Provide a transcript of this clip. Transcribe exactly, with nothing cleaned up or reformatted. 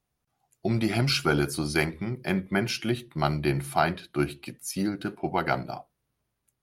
Um die Hemmschwelle zu senken, entmenschlicht man den Feind durch gezielte Propaganda.